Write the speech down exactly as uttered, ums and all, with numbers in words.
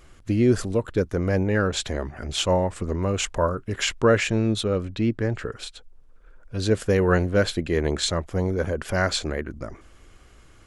The youth looked at the men nearest him and saw, for the most part, expressions of deep interest, as if they were investigating something that had fascinated them.